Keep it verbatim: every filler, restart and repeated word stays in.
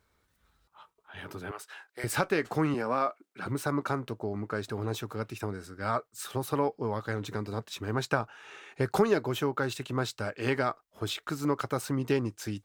ありがとうございます。えー、さて今夜はラムサム監督をお迎えしてお話を伺ってきたのですが、そろそろお別れの時間となってしまいました。えー、今夜ご紹介してきました映画星屑の片隅でについ